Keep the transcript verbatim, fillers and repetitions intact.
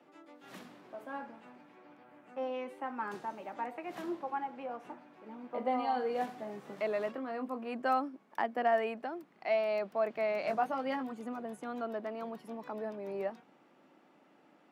¿Pasa algo? Eh, Samantha, mira, parece que estás un poco nerviosa. Tienes un poco... He tenido días tensos. El electro me dio un poquito alteradito eh, porque he pasado días de muchísima tensión donde he tenido muchísimos cambios en mi vida.